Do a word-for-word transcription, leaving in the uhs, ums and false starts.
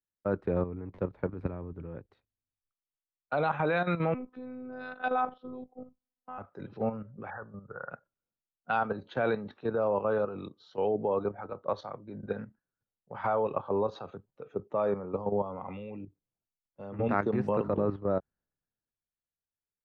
دلوقتي او اللي انت بتحب تلعبه دلوقتي؟ انا حاليا ممكن العب سودوكو على التليفون. بحب اعمل تشالنج كده واغير الصعوبة واجيب حاجات اصعب جدا واحاول اخلصها في الت- في التايم اللي هو معمول. آه، انت ممكن عجزت برضو. خلاص بقى؟